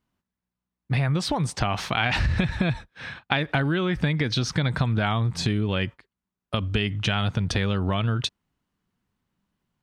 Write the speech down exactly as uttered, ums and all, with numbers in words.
Man, this one's tough. I I, I really think it's just going to come down to like a big Jonathan Taylor run or two.